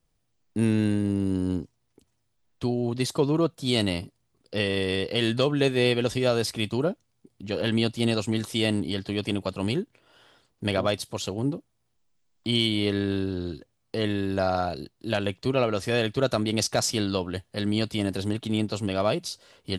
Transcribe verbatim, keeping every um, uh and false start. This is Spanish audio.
Mm, ¿Tu disco duro tiene eh, el doble de velocidad de escritura? Yo, el mío tiene dos mil cien y el tuyo tiene cuatro mil megabytes por segundo. Y el, el- la, la lectura, la velocidad de lectura también es casi el doble. El mío tiene tres mil quinientos megabytes y